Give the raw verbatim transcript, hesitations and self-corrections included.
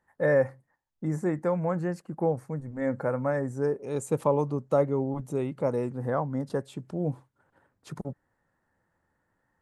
É, isso aí tem um monte de gente que confunde mesmo, cara, mas é, é, você falou do Tiger Woods aí, cara, ele realmente é tipo, tipo,